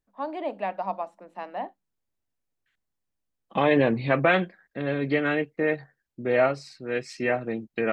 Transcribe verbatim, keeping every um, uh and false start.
Hangi renkler daha baskın sende? Aynen. Ya ben e, genellikle beyaz ve siyah renkleri